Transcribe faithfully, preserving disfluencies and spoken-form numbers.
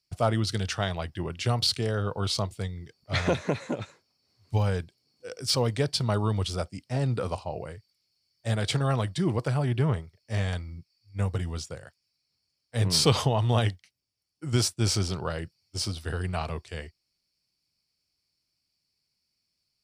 I thought he was going to try and like do a jump scare or something. Um, but so I get to my room, which is at the end of the hallway, and I turn around like, dude, what the hell are you doing? And nobody was there. And mm. so I'm like, this, this isn't right. This is very not okay.